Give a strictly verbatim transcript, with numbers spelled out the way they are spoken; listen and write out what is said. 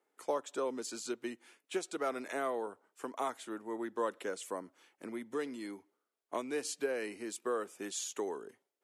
Clarksdale, Mississippi, just about an hour from Oxford, where we broadcast from, and we bring you, on this day, his birth, his story.